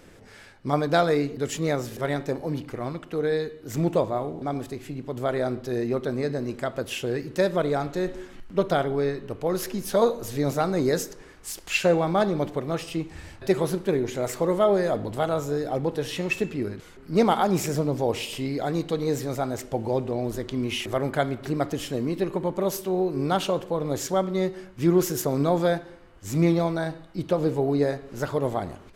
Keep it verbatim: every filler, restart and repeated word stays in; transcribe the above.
Mamy dalej do czynienia z wariantem Omikron, który zmutował. Mamy w tej chwili podwarianty J N jeden i K P trzy i te warianty dotarły do Polski, co związane jest z przełamaniem odporności tych osób, które już raz chorowały, albo dwa razy, albo też się szczepiły. Nie ma ani sezonowości, ani to nie jest związane z pogodą, z jakimiś warunkami klimatycznymi, tylko po prostu nasza odporność słabnie, wirusy są nowe, zmienione i to wywołuje zachorowania.